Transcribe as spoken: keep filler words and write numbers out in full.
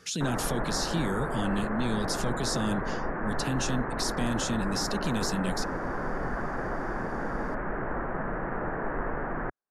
actually not focus here on net new. Let's focus on retention, expansion, and the stickiness index.